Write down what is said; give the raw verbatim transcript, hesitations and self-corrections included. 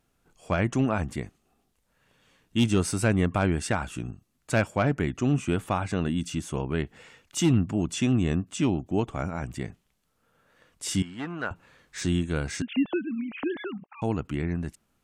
怀中案件。一九四三年八月下旬，在淮北中学发生了一起所谓进步青年救国团案件。起因呢，是一个十七岁的女学生偷了别人的